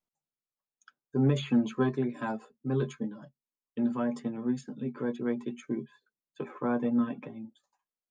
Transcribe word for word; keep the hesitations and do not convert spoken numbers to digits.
The missions regularly have "Military Night", inviting recently graduated troops to Friday night games.